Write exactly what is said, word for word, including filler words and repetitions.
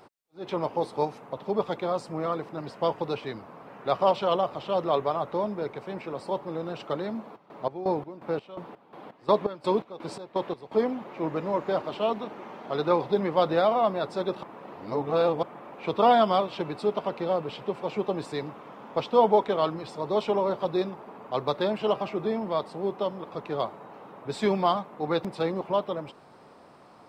של מחוז חוף פתחו בחקירה סמויה לפני מספר חודשים, לאחר שעלה חשד להלבנת הון בהיקפים של עשרות מיליוני שקלים עבור ארגון פשע, זאת באמצעות כרטיסי טוטו זוכים שהולבנו על פי החשד על ידי עורך דין מוואדי ערה המייצג את מאוגרי ערווה. שוטרי הימ"ר שביצעו את החקירה בשיתוף רשות המיסים פשטו הבוקר על משרדו של עורך הדין, על בתיהם של החשודים ועצרו אותם לחקירה. בסיומה ובעת מצאים יוחלט עליהם